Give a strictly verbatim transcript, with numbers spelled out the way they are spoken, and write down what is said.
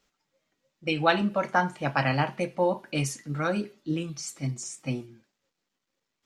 De igual importancia para el arte pop es Roy Lichtenstein.